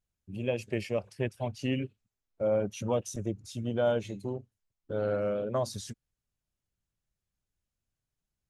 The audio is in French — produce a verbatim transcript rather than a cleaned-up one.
Village pêcheur très tranquille. Euh, tu vois que c'est des petits villages et tout. Euh, non, c'est super.